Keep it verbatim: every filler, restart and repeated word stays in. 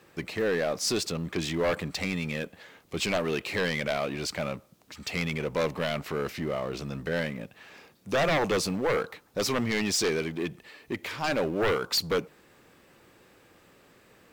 the carry-out system, because you are containing it, but you're not really carrying it out. You're just kind of containing it above ground for a few hours and then burying it. That all doesn't work. That's what I'm hearing you say, that it, it, it kind of works, but